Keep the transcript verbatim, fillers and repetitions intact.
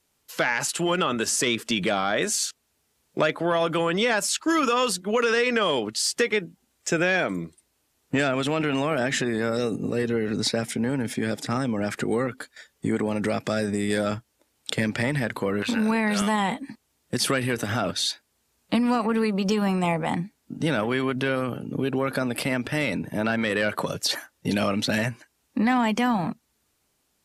fast one on the safety guys. Like we're all going, yeah, screw those. What do they know? Stick it to them. Yeah, I was wondering, Laura, actually, uh, later this afternoon, if you have time or after work, you would want to drop by the uh, campaign headquarters. Where's and, uh, that? It's right here at the house. And what would we be doing there, Ben? You know, we would do, we'd work on the campaign, and I made air quotes. You know what I'm saying? No, I don't.